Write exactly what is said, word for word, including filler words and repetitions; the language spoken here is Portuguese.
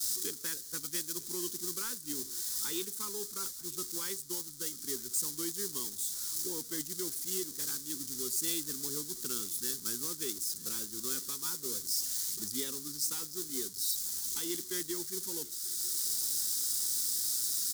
ele estava vendendo um produto aqui no Brasil. Aí ele falou para os atuais donos da empresa, que são dois irmãos: pô, eu perdi meu filho, que era amigo de vocês, ele morreu no trânsito, né? Mais uma vez, o Brasil não é para amadores. Eles vieram dos Estados Unidos. Aí ele perdeu o filho e falou: